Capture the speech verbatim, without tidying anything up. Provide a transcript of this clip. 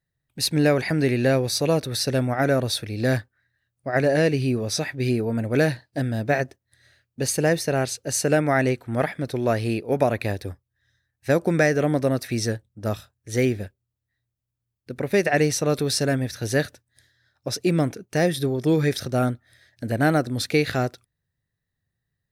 بسم الله والحمد لله والصلاة والسلام على رسول الله وعلى آله وصحبه ومن والاه أما بعد. Beste luisteraars, assalamu alaikum wa rahmatullahi wa barakatuh. Welkom bij de Ramadan-adviezen, dag zeven. De profeet alayhi salatu wassalam heeft gezegd: als iemand thuis de wudu heeft gedaan en daarna naar de moskee gaat